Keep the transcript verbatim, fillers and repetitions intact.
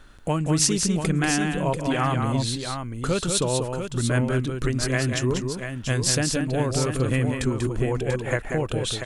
On receiving command of the armies, Kutuzov remembered Prince Andrew and sent an order for him to report at headquarters.